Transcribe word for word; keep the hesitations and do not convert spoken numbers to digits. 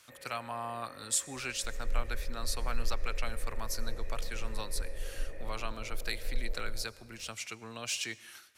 która ma służyć tak naprawdę finansowaniu zaplecza informacyjnego partii rządzącej. Uważamy, że w tej chwili telewizja publiczna w szczególności